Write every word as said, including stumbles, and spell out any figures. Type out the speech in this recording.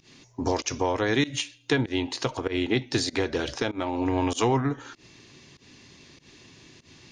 Buṛǧ-Buṛṛiṛij d tamdint taqbaylit tezga-d ar tama n unẓul.